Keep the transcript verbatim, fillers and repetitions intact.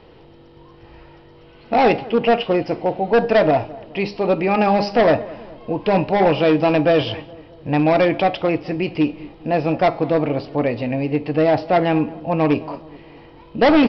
Stavite tu čačkalica koliko god treba, čisto da bi one ostale u tom položaju da ne beže. Ne moraju čačkalice biti ne znam kako dobro raspoređene, vidite da ja stavljam onoliko. Dobili